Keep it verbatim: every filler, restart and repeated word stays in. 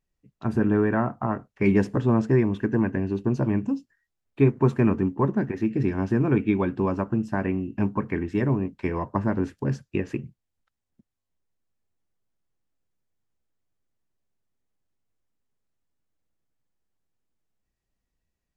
hacerle ver a, a aquellas personas que digamos que te meten esos pensamientos, que pues que no te importa, que sí, que sigan haciéndolo y que igual tú vas a pensar en, en por qué lo hicieron, en qué va a pasar después y así.